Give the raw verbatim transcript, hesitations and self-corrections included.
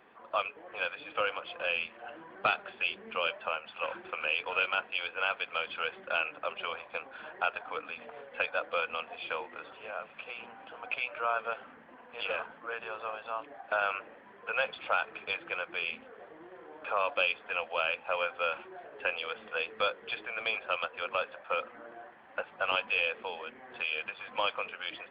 Um, you know, this is very much a backseat drive time slot for me, although Matthew is an avid motorist and I'm sure he can adequately take that burden on his shoulders. Yeah, I'm keen. I'm a keen driver. You yeah. know, radio's always on. Um, the next track is going to be car-based in a way, however tenuously, but just in the meantime, Matthew, I'd like to put a, an idea forward to you. This is my contribution